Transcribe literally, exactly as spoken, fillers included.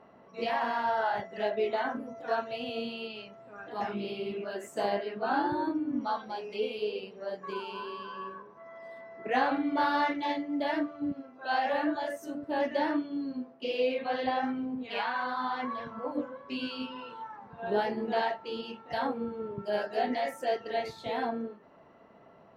द्रविडं त्वमेव त्वमेव सर्वं मम देव देव ब्रह्मानन्दं परमसुखदं केवलं ज्ञानमूर्ति द्वन्द्वातीतं गगनसदृशं